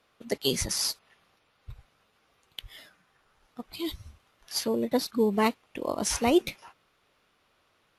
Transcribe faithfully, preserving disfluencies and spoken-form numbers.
of the cases. Okay, so let us go back to our slide.